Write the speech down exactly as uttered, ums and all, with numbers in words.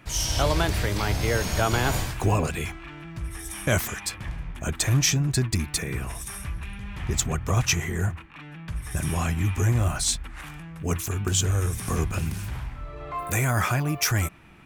Elementary, my dear dumbass. Quality, effort, attention to detail. It's what brought you here, and why you bring us Woodford Reserve Bourbon. They are highly trained.